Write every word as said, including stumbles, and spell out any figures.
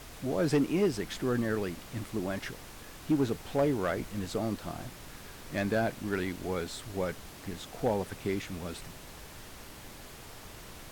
was and is extraordinarily influential. He was a playwright in his own time, and that really was what his qualification was